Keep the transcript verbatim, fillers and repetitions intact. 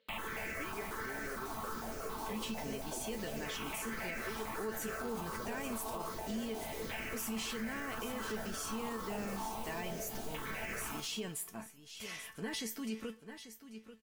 Заключительная беседа в нашем цикле о церковных таинствах, и посвящена эта беседа таинству священства. В нашей студии, в нашей студии